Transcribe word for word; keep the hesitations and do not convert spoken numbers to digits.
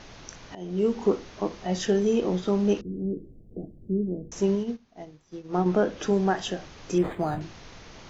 And you could actually also make it that he was singing and he mumbled too much. Uh, this one.